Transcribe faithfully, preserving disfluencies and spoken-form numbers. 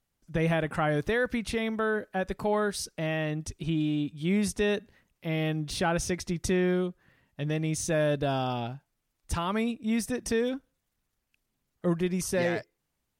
they had a cryotherapy chamber at the course, and he used it and shot a sixty-two. And then he said uh, Tommy used it too. Or did he say... Yeah.